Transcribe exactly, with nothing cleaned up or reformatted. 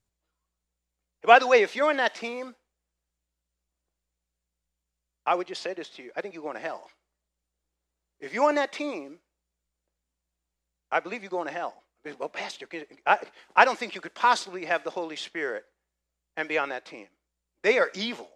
And by the way, if you're on that team, I would just say this to you. I think you're going to hell. If you're on that team, I believe you're going to hell. Well, Pastor, I, I don't think you could possibly have the Holy Spirit and be on that team. They are evil.